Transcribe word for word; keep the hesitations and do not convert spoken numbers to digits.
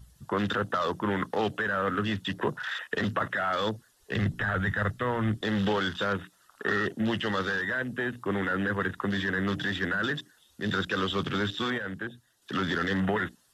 contratado con un operador logístico, empacado en cajas de cartón, en bolsas eh, mucho más elegantes, con unas mejores condiciones nutricionales, mientras que a los otros estudiantes se los dieron en bolsas